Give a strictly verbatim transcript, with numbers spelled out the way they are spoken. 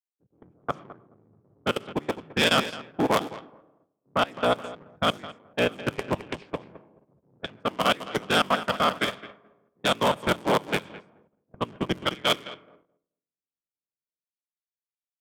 הוא יודע סיפוח מה הייתה הצלחה בישראל לרבעון ראשון באמצע מאי, הוא יודע מה קרה בינואר פברואר מרץ, לא נתונים גלגל.